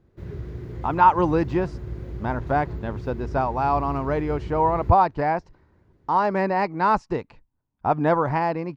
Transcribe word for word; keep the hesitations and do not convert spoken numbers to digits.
I'm not religious. Matter of fact, I've never said this out loud on a radio show or on a podcast. I'm an agnostic. I've never had any